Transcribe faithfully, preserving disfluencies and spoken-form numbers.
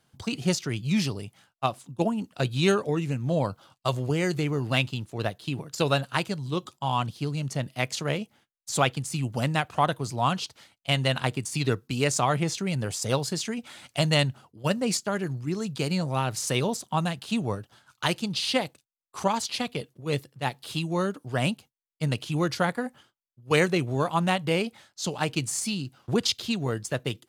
complete history, usually, of going a year or even more of where they were ranking for that keyword. So then I can look on Helium ten X-ray, so I can see when that product was launched, and then I could see their B S R history and their sales history. And then when they started really getting a lot of sales on that keyword, I can check, cross-check it with that keyword rank in the keyword tracker, where they were on that day, so I could see which keywords that they